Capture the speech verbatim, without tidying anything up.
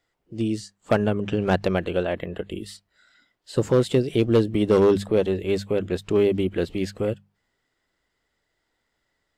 these fundamental mathematical identities. So first is a plus b the whole square is a square plus two a b plus b square.